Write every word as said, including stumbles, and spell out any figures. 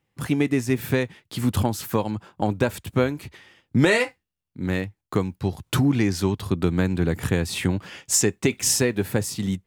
imprimer des effets qui vous transforment en Daft Punk. Mais, mais, comme pour tous les autres domaines de la création, cet excès de facilité